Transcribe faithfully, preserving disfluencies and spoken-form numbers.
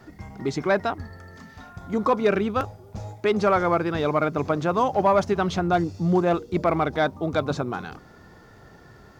bicicleta, i un cop hi arriba, penja la gabardina i el barret al penjador o va vestit amb xandall model hipermercat un cap de setmana?